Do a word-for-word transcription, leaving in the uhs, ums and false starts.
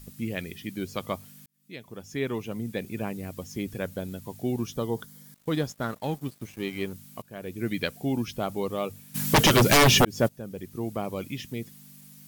a pihenés időszaka. Ilyenkor a szélrózsa minden irányába szétrebbennek a kórustagok, hogy aztán augusztus végén akár egy rövidebb kórustáborral, vagy csak az első szeptemberi próbával ismét